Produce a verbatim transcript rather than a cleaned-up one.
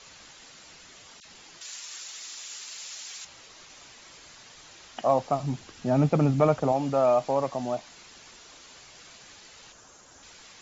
اه فاهمك، يعني انت بالنسبه لك العمده هو رقم واحد.